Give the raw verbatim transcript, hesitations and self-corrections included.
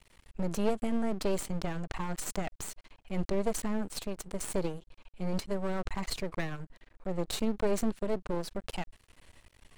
Medea then led Jason down the palace steps, and through the silent streets of the city, and into the royal pasture ground, where the two brazen-footed bulls were kept.